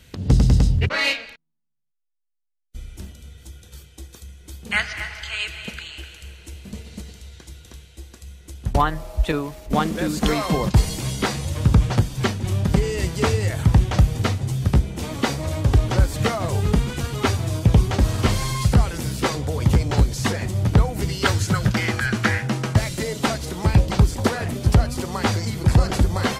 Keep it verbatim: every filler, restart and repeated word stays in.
One, two, one, two, three, four. Yeah, yeah. Let's go. Started as this young boy, came on the set. No videos, no internet. Back then, touch the mic, it was a threat. Touch the mic or even clutch the mic.